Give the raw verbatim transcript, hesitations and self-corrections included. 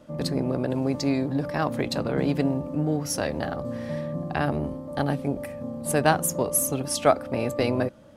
between women, and we do look out for each other even more so now. Um, and I think, so that's what sort of struck me as being most